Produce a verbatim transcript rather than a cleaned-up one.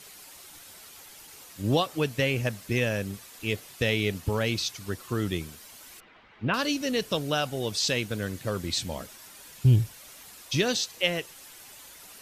what would they have been if they embraced recruiting? Not even at the level of Saban and Kirby Smart. Hmm. Just at